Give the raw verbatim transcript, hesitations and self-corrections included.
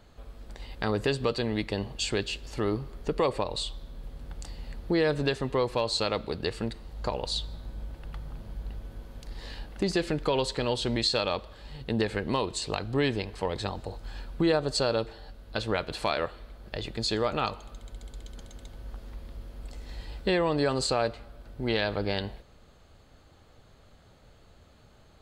And with this button we can switch through the profiles. We have the different profiles set up with different colors. These different colors can also be set up in different modes, like breathing for example. We have it set up as rapid fire, as you can see right now. Here on the underside we have again